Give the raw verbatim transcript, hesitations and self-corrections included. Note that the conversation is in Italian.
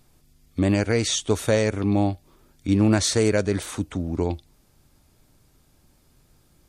me ne resto fermo in una sera del futuro.